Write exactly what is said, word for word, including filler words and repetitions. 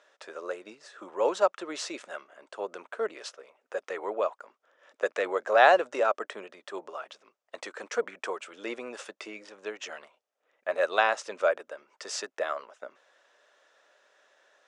to the ladies, who rose up to receive them, and told them courteously that they were welcome, that they were glad of the opportunity to oblige them, and to contribute towards relieving the fatigues of their journey, and at last invited them to sit down with them.